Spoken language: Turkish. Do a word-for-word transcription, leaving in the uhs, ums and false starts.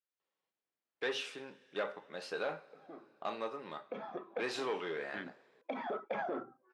Beş film yapıp mesela, anladın mı? Rezil oluyor yani.